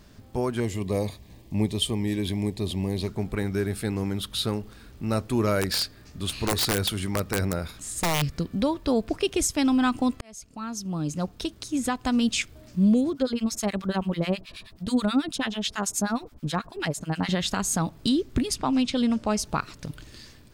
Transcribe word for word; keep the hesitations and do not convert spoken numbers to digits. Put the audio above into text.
pode ajudar muitas famílias e muitas mães a compreenderem fenômenos que são naturais dos processos de maternar. Certo. Doutor, por que, que esse fenômeno acontece com as mães, né? O que, que exatamente muda ali no cérebro da mulher durante a gestação, já começa, né, na gestação, e principalmente ali no pós-parto?